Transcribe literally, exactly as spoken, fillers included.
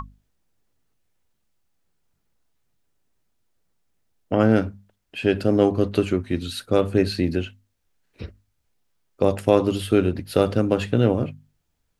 Aynen. Şeytanın Avukatı da çok iyidir. Scarface iyidir. Godfather'ı söyledik. Zaten başka ne var?